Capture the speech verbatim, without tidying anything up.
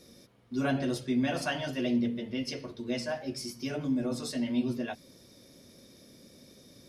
Durante los primeros años de la independencia portuguesa existieron numerosos enemigos de la